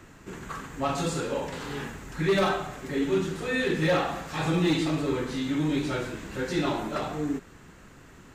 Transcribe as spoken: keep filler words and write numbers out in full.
맞췄어요. 그래야, 그러니까 이번 주 토요일 돼야 다섯 명이 참석할지 일곱 명이 잘, 결정이 나옵니다.